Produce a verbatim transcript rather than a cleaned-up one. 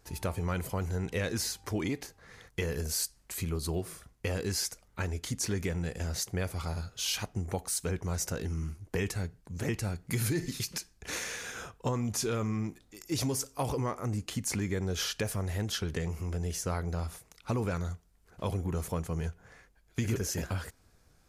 Ich darf ihn meinen Freund nennen. Er ist Poet, er ist Philosoph, er ist eine Kiezlegende, er ist mehrfacher Schattenbox-Weltmeister im Weltergewicht. Und ähm, ich muss auch immer an die Kiezlegende Stefan Henschel denken, wenn ich sagen darf. Hallo Werner, auch ein guter Freund von mir. Wie geht es dir? Ach,